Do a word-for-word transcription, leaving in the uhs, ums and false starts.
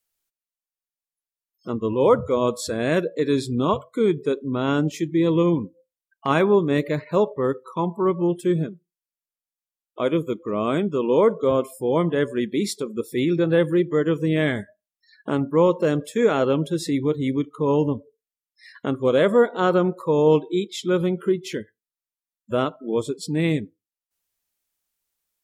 And the Lord God said, "It is not good that man should be alone. I will make a helper comparable to him." Out of the ground the Lord God formed every beast of the field and every bird of the air, and brought them to Adam to see what he would call them. And whatever Adam called each living creature, that was its name.